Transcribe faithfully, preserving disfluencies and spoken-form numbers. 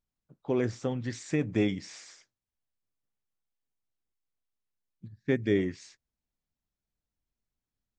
coleção de C Ds. C Ds.